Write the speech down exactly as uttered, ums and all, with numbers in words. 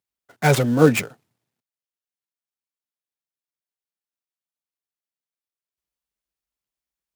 as a merger.